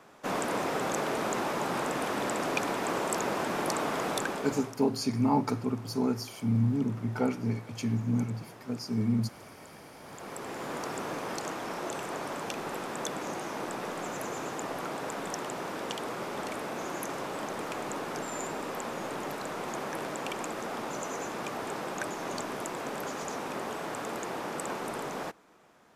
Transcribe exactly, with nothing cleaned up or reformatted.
Это тот сигнал, который посылается всему миру при каждой очередной ратификации Римской.